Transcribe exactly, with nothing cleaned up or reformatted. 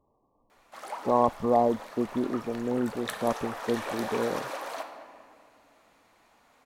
Top Ryde City is a major shopping centre there.